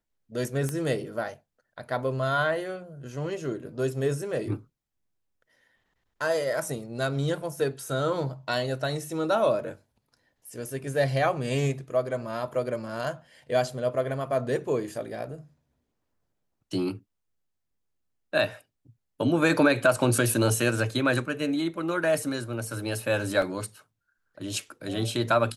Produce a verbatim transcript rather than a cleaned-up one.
Dois meses e meio, vai. Acaba maio, junho e julho. Dois meses e meio. Aí, assim, na minha concepção, ainda tá em cima da hora. Se você quiser realmente programar, programar, eu acho melhor programar pra depois, tá ligado? Sim. É, vamos ver como é que tá as condições financeiras aqui, mas eu pretendia ir pro Nordeste mesmo nessas minhas férias de agosto. A gente, a gente tava